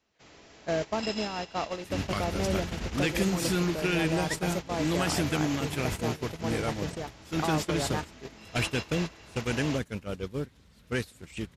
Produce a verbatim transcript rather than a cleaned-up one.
Pandemia-aika oli totta kai meille, mutta nu mai suntem în același confort cum eram. Sunt în stresat. Așteptăm să vedem dacă într-adevăr, spre sfârșit,